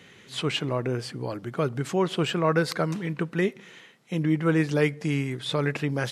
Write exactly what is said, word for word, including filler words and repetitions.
social orders evolve. Because before social orders come into play, individual is like the solitary master